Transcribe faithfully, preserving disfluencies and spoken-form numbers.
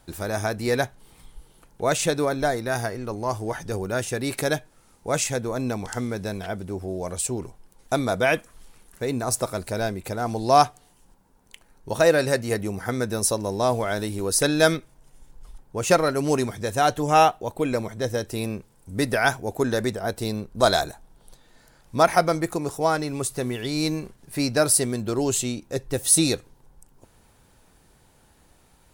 فلا هادي له، وأشهد أن لا إله إلا الله وحده لا شريك له، وأشهد أن محمدا عبده ورسوله. أما بعد، فإن أصدق الكلام كلام الله، وخير الهدي هدي محمد صلى الله عليه وسلم، وشر الأمور محدثاتها، وكل محدثة بدعة، وكل بدعة ضلالة. مرحبا بكم إخواني المستمعين في درس من دروس التفسير.